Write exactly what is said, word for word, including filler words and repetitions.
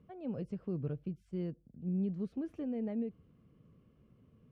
этих выборов, ведь недвусмысленные намеки